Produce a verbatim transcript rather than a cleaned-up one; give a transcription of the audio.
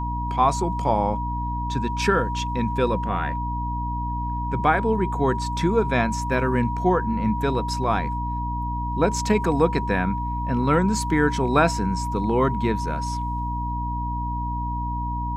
Apostle Paul to the church in Philippi. The Bible records two events that are important in Philip's life. Let's take a look at them and learn the spiritual lessons the Lord gives us.